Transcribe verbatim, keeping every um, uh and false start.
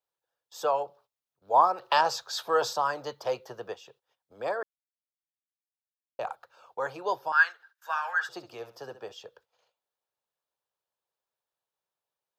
So Juan asks for a sign to take to the bishop. Mary, where he will find flowers to give to the bishop.